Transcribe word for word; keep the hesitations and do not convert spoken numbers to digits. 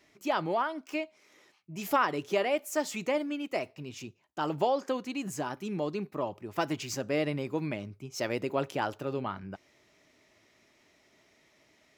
Permettiamo anche di fare chiarezza sui termini tecnici, talvolta utilizzati in modo improprio. Fateci sapere nei commenti se avete qualche altra domanda.